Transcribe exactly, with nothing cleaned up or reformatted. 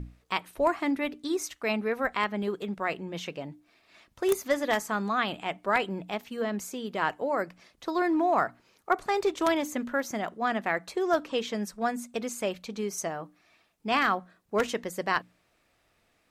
at four hundred East Grand River Avenue in Brighton, Michigan. Please visit us online at brighton f u m c dot org to learn more, or plan to join us in person at one of our two locations once it is safe to do so. Now, worship is about